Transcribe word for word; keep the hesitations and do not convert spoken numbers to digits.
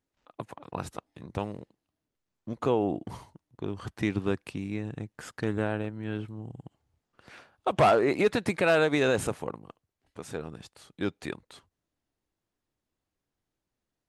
Opa, lá está. Então, o que eu, o que eu retiro daqui é que se calhar é mesmo. Opa, eu eu tento encarar a vida dessa forma, para ser honesto. Eu tento.